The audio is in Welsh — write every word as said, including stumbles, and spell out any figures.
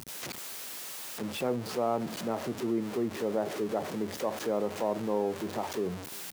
Yn siawns dda nath y dwyn gweithio felly gallwn ni stopio ar y ffordd nôl dydd Sadwrn.